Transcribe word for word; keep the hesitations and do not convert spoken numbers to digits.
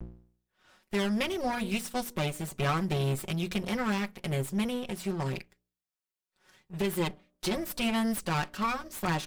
There are many more useful spaces beyond these, and you can interact in as many as you like. Visit jen stevens dot com slash